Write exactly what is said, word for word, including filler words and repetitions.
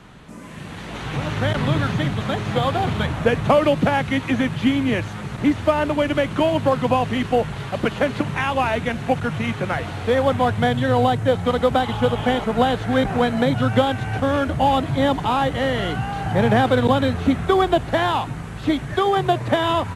Well, Pam Luger seems to think so, doesn't he? That total package is a genius. He's found a way to make Goldberg, of all people, a potential ally against Booker T tonight. Tell you what, Mark, man, you're going to like this. Going to go back and show the fans from last week when Major Guns turned on M I A. And it happened in London. She threw in the towel. She threw in the towel.